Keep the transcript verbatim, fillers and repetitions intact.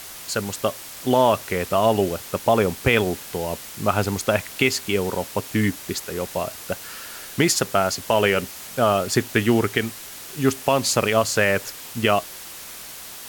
semmoista laakeeta aluetta, paljon peltoa, vähän semmoista ehkä Keski-Eurooppa-tyyppistä jopa, että missä pääsi paljon ää, sitten juurikin just panssariaseet ja